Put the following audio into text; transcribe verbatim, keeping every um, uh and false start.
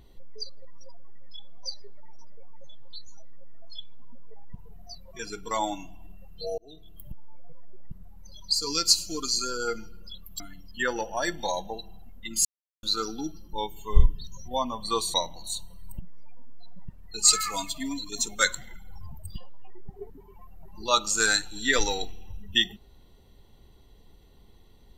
As a brown ball. So let's for the yellow eye bubble insert the loop of uh, one of those bubbles. That's a front view, that's a back view. Like the yellow big